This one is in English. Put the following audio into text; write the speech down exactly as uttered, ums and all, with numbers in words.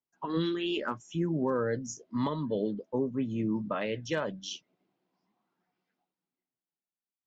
Only a few words mumbled over you by a judge.